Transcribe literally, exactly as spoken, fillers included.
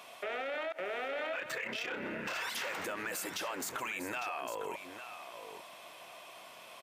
Attention, check the message on screen now.